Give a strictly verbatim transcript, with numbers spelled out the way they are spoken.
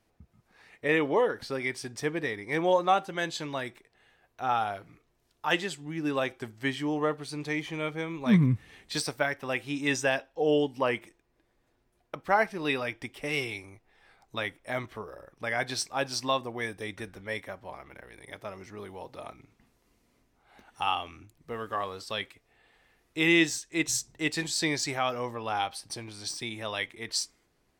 And it works. Like, it's intimidating. And, well, not to mention, like, uh, I just really like the visual representation of him. Like, mm-hmm. just the fact that, like, he is that old, like, practically, like, decaying, like, emperor. Like, I just, I just love the way that they did the makeup on him and everything. I thought it was really well done. Um, but regardless, like, it is, it's, it's interesting to see how it overlaps. It's interesting to see how, like, it's